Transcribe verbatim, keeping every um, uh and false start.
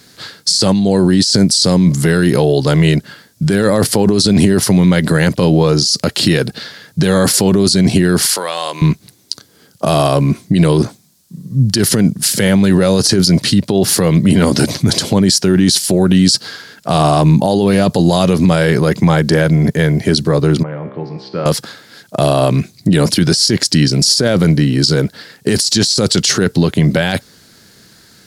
some more recent, some very old. I mean, there are photos in here from when my grandpa was a kid. There are photos in here from, um, you know, different family relatives and people from, you know, the, the twenties, thirties, forties, um, all the way up. A lot of my, like my dad and, and his brothers, my uncles and stuff, um, you know, through the sixties and seventies. And it's just such a trip looking back.